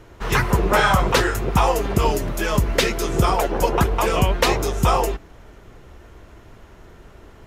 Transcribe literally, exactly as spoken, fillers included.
Around here, I don't know them niggas, I don't fuck with them niggas, I don't